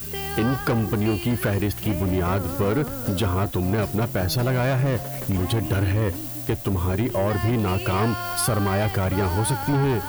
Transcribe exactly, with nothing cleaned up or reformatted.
इन कंपनियों की फहरिस्त की बुनियाद पर जहां तुमने अपना पैसा लगाया है, मुझे डर है कि तुम्हारी और भी नाकाम सरमायाकारियां हो सकती हैं।